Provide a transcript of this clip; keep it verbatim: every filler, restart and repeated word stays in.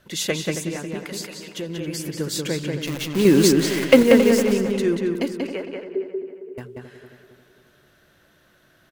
To Schenk is the biggest journalist of the Australian Jewish News, and you're listening to